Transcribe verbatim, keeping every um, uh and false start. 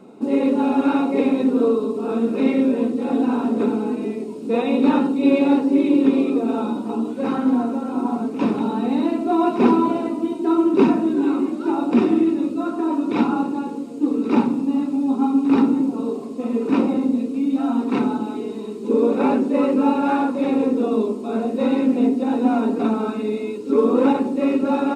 सूरत से जरा